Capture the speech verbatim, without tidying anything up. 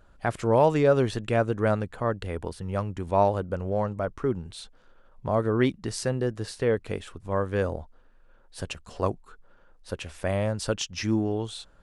After all the others had gathered round the card tables and young Duval had been warned by Prudence, Marguerite descended the staircase with Varville. Such a cloak, such a fan, such jewels.